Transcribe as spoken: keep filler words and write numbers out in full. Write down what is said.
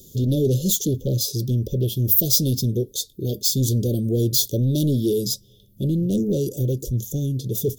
You know, the History Press has been publishing fascinating books like Susan Dunham Wade's for many years, and in no way are they confined to the fifties.